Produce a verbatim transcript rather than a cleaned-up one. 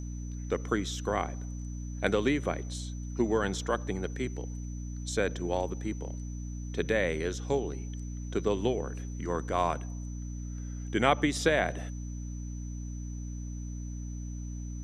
The priest scribe and the Levites, who were instructing the people, said to all the people, "Today is holy to the Lord your God. Do not be sad